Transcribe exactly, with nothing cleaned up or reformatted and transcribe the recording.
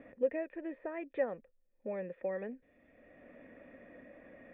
Look out for the side jump, warned the foreman.